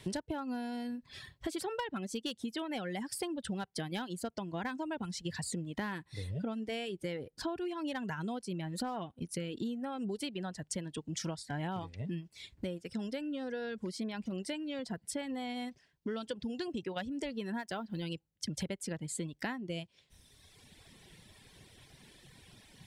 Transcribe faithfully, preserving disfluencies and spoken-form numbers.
문자평은 사실 선발 방식이 기존에 원래 학생부 종합전형 있었던 거랑 선발 방식이 같습니다. 네. 그런데 이제 서류형이랑 나눠지면서 이제 인원 모집 인원 자체는 조금 줄었어요. 네. 음. 네, 이제 경쟁률을 보시면 경쟁률 자체는 물론 좀 동등 비교가 힘들기는 하죠. 전형이 지금 재배치가 됐으니까. 근데